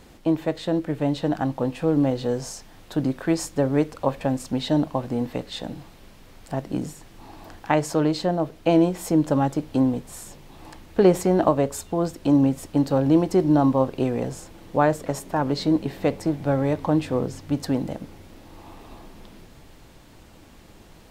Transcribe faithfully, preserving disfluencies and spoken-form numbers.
infection prevention and control measures to decrease the rate of transmission of the infection. That is, isolation of any symptomatic inmates, placing of exposed inmates into a limited number of areas, whilst establishing effective barrier controls between them.